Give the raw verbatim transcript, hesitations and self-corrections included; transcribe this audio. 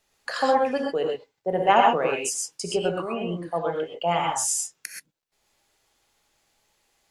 colored liquid that evaporates to give a green colored gas.